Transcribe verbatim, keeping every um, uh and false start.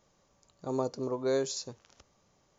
а матом ругаешься